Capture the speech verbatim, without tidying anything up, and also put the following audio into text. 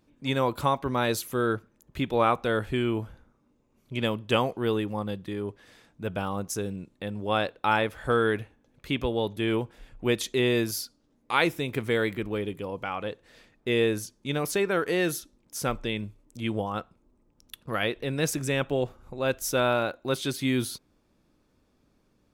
you know, a compromise for people out there who, you know, don't really want to do the balance, and, and what I've heard people will do, which is, I think, a very good way to go about it, is, you know, say there is something you want, right? In this example, let's uh, let's just use